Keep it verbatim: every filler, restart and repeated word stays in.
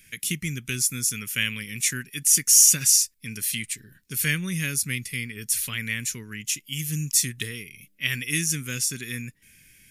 keeping the business and the family ensured its success in the future. The family has maintained its financial reach even today and is invested in